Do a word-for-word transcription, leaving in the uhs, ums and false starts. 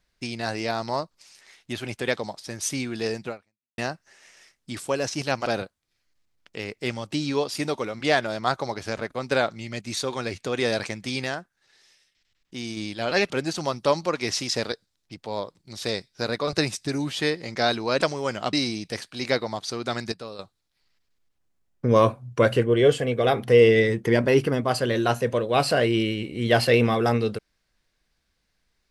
argentinas, digamos, y es una historia como sensible dentro de Argentina, y fue a las Islas Malvinas, eh, emotivo, siendo colombiano, además como que se recontra mimetizó con la historia de Argentina, y la verdad que aprendes un montón porque sí, se re- tipo, no sé, se recontra instruye en cada lugar, está muy bueno, y te explica como absolutamente todo. Wow, pues qué curioso, Nicolás. Te, te voy a pedir que me pases el enlace por WhatsApp y, y ya seguimos hablando.